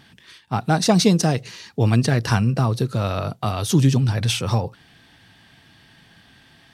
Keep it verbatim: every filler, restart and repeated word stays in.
啊，那像现在我们在谈到这个呃数据中台的时候，